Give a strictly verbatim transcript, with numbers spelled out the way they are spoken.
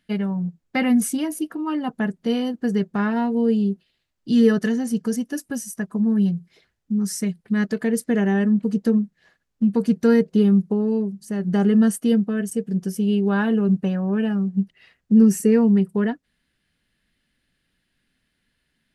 Pero, pero en sí, así como en la parte pues de pago y, y de otras así cositas, pues está como bien. No sé, me va a tocar esperar a ver un poquito, un poquito de tiempo, o sea, darle más tiempo a ver si de pronto sigue igual o empeora, o no sé, o mejora.